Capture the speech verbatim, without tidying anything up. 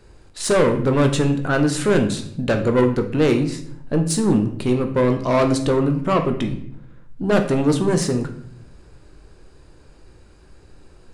So the merchant and his friends dug about the place and soon came upon all the stolen property. Nothing was missing.